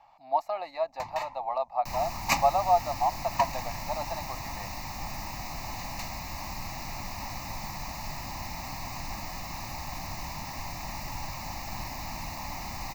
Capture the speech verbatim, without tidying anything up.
ಮೊಸಳೆಯ ಜಠರದ ಒಳಭಾಗ ಬಲವಾದ ಮಾಂಸಖಂಡಗಳಿಂದ ರಚನೆಗೊಂಡಿದೆ.